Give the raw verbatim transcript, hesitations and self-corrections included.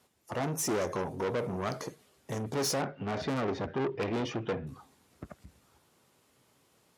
Frantziako gobernuak enpresa nazionalizatu egin zuten.